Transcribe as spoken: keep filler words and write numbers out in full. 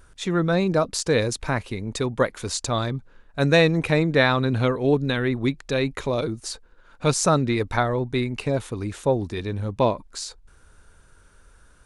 She remained upstairs packing till breakfast time, and then came down in her ordinary weekday clothes, her Sunday apparel being carefully folded in her box.